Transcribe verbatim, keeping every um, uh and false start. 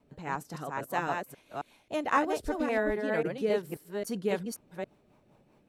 past to help us out. And I was prepared, you know, to give to give